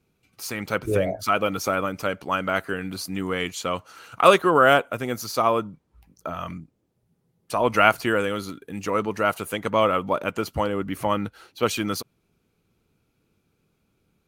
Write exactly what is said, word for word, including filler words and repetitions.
Same type of yeah. thing, sideline to sideline type linebacker and just new age. So I like where we're at. I think it's a solid, um, solid draft here. I think it was an enjoyable draft to think about. I would, at this point, it would be fun, especially in this